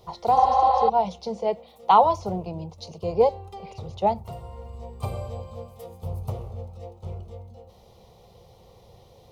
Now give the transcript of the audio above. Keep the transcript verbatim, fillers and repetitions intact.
Австрали улсад зугаа элчин сайд даваа сүрэнгийн мэндчилгээгээр эхлүүлж байна.